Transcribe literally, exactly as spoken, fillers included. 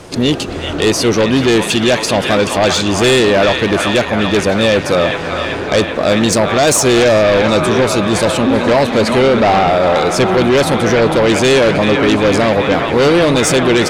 techniques, et c'est aujourd'hui des filières qui sont en train d'être fragilisées, et alors que des filières qui ont mis des années à être, à être mises en place, et euh, on a toujours cette distorsion de concurrence parce que bah, ces produits-là sont toujours autorisés dans nos pays voisins européens. Oui, oui, on essaie de l'exporter.